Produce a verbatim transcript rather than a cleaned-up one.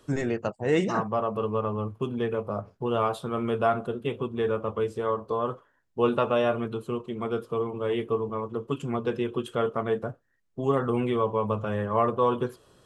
ले लेता था, यही हाँ, ना? बराबर बराबर, खुद लेता था, पूरा आश्रम में दान करके खुद लेता था पैसे। और तो और बोलता था यार मैं दूसरों की मदद करूंगा, ये करूंगा, मतलब कुछ मदद ये कुछ करता नहीं था। पूरा ढोंगी बाबा बताया। और तो और जो